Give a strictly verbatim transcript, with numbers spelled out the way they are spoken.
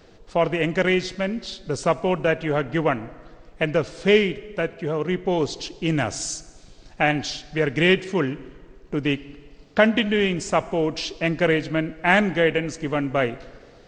for the encouragement, the support that you have given, and the faith that you have reposed in us. And we are grateful to the continuing support, encouragement, and guidance given by